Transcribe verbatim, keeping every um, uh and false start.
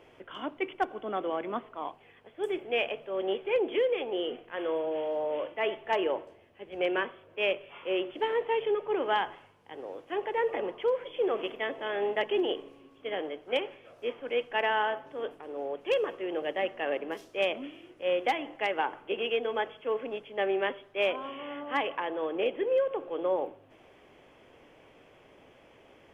変わってきたことなどはありますか？そうですね、えっと、にせんじゅうねんに、あのー、だいいっかいを始めまして、えー、一番最初の頃はあの参加団体も調布市の劇団さんだけにしてたんですね。でそれからとあのテーマというのがだいいっかいはありまして、えー、だいいっかいはゲゲゲの町調布にちなみまして、はい、あのネズミ男の